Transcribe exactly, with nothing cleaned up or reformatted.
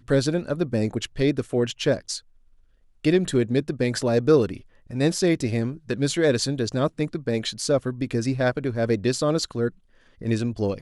president of the bank which paid the forged checks. Get him to admit the bank's liability, and then say to him that Mister Edison does not think the bank should suffer because he happened to have a dishonest clerk in his employ.